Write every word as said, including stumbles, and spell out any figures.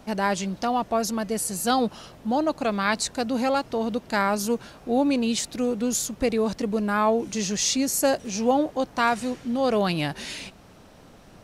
Na verdade, então, após uma decisão monocromática do relator do caso, o ministro do Superior Tribunal de Justiça, João Otávio Noronha.